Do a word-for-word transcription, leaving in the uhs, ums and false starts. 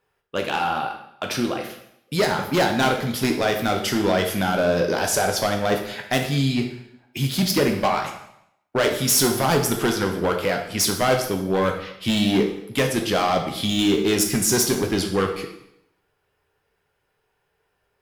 like a, a true life. Yeah, yeah, not a complete life, not a true life, not a, a satisfying life. And he he keeps getting by, right? He survives the prisoner of war camp. He survives the war. He gets a job. He is consistent with his work